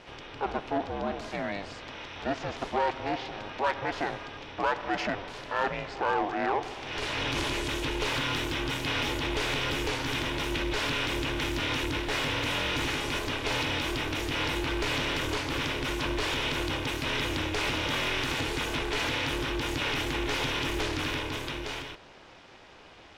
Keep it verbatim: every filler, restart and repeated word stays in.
of the Focal Length series. This is the Black Mission. Black Mission. Black Mission. Abby style air.